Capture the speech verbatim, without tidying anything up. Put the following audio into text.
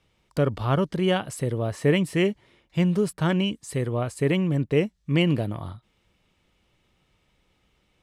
ᱩᱛᱛᱚᱨ ᱵᱷᱟᱨᱚᱛ ᱨᱮᱭᱟᱜ ᱥᱮᱨᱣᱟ ᱥᱮᱨᱮᱧ ᱥᱮ ᱦᱤᱱᱫᱩᱥᱛᱷᱟᱱᱤ ᱥᱮᱨᱣᱟ ᱥᱮᱨᱮᱧ ᱢᱮᱱᱛᱮ ᱢᱮᱱ ᱜᱟᱱᱚᱜᱼᱟ ᱾